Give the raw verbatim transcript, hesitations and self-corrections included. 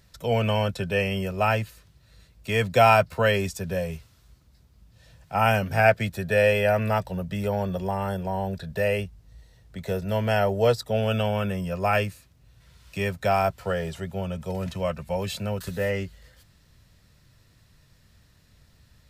What's going on today in your life? Give God praise today. I am happy today. I'm not going to be on the line long today because no matter what's going on in your life, give God praise. We're going to go into our devotional today.